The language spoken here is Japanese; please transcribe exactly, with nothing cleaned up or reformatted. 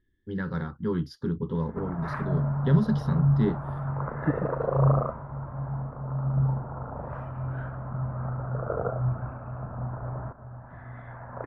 見ながら料理作ることが多いんですけど、山崎さんって、